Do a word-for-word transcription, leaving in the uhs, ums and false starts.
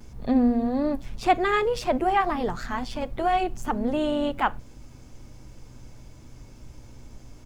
อืมเช็ดหน้านี่เช็ดด้วยอะไรเหรอคะเช็ดด้วยสำลีกับ